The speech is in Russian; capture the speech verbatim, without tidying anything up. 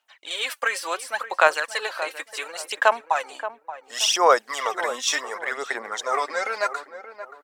и в производственных показателях эффективности компании. Еще одним ограничением при выходе на международный рынок